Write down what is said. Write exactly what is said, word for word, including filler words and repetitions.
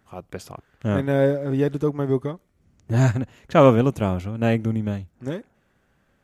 gaat het best hard. Ja. En uh, jij doet ook mee, Wilco? Ja, nee, ik zou wel willen trouwens hoor. Nee, ik doe niet mee. Nee?